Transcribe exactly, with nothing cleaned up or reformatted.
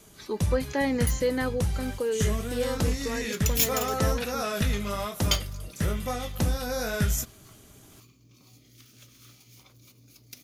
Sus puestas en escena buscan coreografías visuales con elaborados.